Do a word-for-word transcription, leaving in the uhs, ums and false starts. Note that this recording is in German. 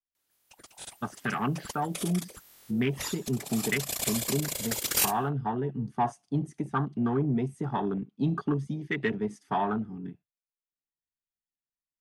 Das Veranstaltungs-, Messe- und Kongresszentrum Westfalenhalle umfasst insgesamt neun Messehallen inklusive der Westfalenhalle.